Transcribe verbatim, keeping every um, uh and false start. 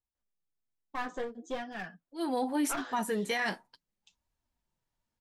花生酱啊，为什么会是花生酱？